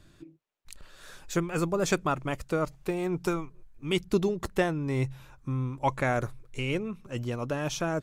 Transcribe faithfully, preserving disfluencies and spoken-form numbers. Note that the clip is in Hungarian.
És ez a baleset már megtörtént, mit tudunk tenni, akár én egy ilyen adás